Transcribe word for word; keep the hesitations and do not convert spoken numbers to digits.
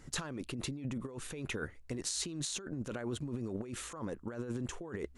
time, it continued to grow fainter, and it seemed certain that I was moving away from it rather than toward it.